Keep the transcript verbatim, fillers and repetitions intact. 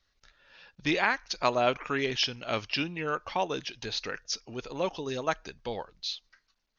The Act allowed creation of junior college districts with locally elected boards.